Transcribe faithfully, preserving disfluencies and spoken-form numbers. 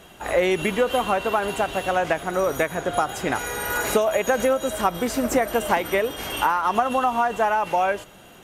এই ভিডিওতে হয়তো আমি চারটা কালার দেখানো দেখাতে পাচ্ছি না। সো এটা যেহেতু ছাব্বিশ ইঞ্চি একটা সাইকেল, আমার মনে হয় যারা বয়স